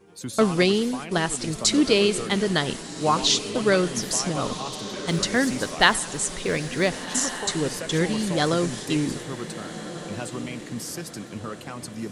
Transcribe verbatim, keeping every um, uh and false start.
A rain lasting two days and a night washed the roads of snow and turned the fast-disappearing drifts to a dirty yellow hue. Has remained consistent in her accounts of the